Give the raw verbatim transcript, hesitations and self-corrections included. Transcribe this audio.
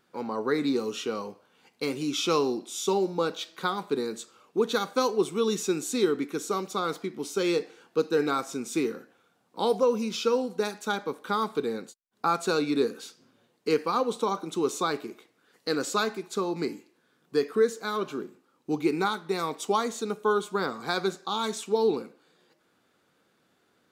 on my radio show, and he showed so much confidence, which I felt was really sincere, because sometimes people say it, but they're not sincere. Although he showed that type of confidence, I'll tell you this. If I was talking to a psychic, and a psychic told me that Chris Algery will get knocked down twice in the first round, have his eye swollen,